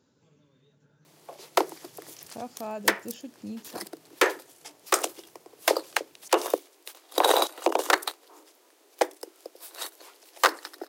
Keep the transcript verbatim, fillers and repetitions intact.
Ха-ха, да ты шутница.